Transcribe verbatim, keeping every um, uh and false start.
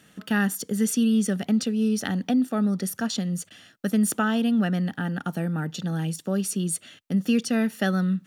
The podcast is a series of interviews and informal discussions with inspiring women and other marginalised voices in theatre, film,